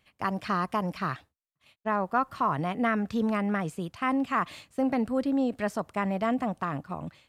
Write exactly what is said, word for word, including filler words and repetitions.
การค้ากันค่ะเราก็ขอแนะนำทีมงานใหม่สี่ท่านค่ะซึ่งเป็นผู้ที่มีประสบการณ์ในด้านต่างๆของ